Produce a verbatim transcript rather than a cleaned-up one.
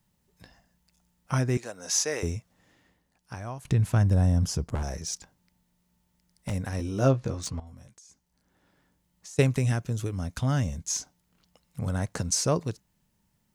are they going to say? I often find that I am surprised. And I love those moments. Same thing happens with my clients. When I consult with